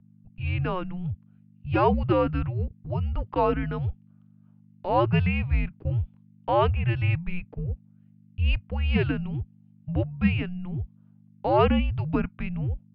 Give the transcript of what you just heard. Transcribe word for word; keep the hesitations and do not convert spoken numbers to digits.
ಈ ನಾನು ಯಾವುದಾದರೂ ಒಂದು ಕಾರಣಂ ಆಗಲೇಬೇಕು ಆಗಿರಲೇಬೇಕು ಈ ಪುಯ್ಯಲನು ಬೊಬ್ಬೆಯನ್ನು ಆರೈದು ಬರ್ಪೆನು